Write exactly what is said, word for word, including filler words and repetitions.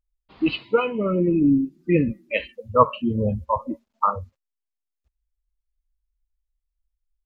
is primarily filmed as a document of its time.